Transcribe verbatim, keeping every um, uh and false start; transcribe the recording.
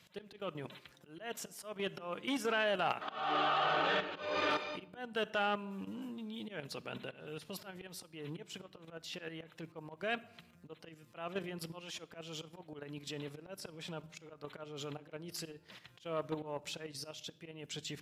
w tym tygodniu lecę sobie do Izraela i będę tam, nie, nie wiem co będę, postanowiłem sobie nie przygotowywać się jak tylko mogę do tej wyprawy, więc może się okaże, że w ogóle nigdzie nie wylecę, bo się na przykład okaże, że na granicy trzeba było przejść zaszczepienie przeciw